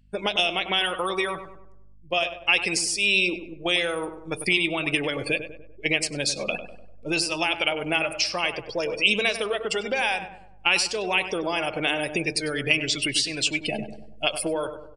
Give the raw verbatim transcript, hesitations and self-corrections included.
uh, Mike Minor earlier, but I can see where Matheny wanted to get away with it against Minnesota. But this is a lap that I would not have tried to play with. Even as their record's really bad, I still like their lineup, and, and I think it's very dangerous, as we've seen this weekend, uh, for